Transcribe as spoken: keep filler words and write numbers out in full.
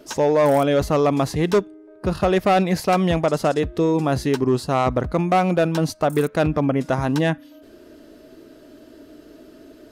Shallallahu Alaihi Wasallam masih hidup, kekhalifahan Islam yang pada saat itu masih berusaha berkembang dan menstabilkan pemerintahannya